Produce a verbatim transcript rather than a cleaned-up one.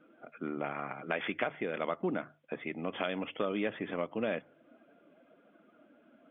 la, la eficacia de la vacuna. Es decir, no sabemos todavía si esa vacuna es